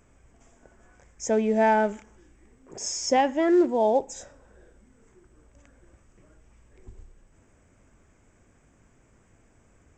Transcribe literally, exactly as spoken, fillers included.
So you have seven volts